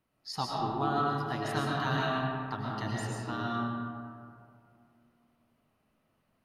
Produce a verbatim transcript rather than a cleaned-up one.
索湖灣第三街等緊小巴